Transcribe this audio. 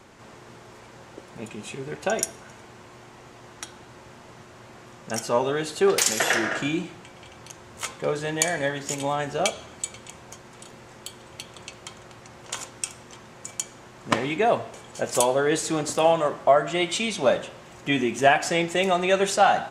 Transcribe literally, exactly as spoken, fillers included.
making sure they're tight. That's all there is to it. Make sure your key goes in there and everything lines up. There you go. That's all there is to installing an R J cheese wedge. Do the exact same thing on the other side.